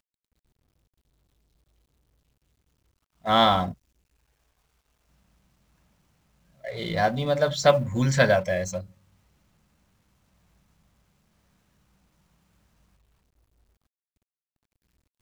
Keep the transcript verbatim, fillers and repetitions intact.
हाँ भाई, आदमी मतलब सब भूल सा जाता है ऐसा।